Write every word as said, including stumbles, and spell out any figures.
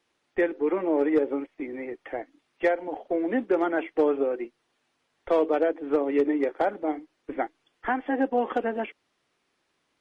دل برون آری از آن سینه تنگ. گرم خونه به منش بازاری، تا برد زاینه قلبم زن. همسر با آخر ازش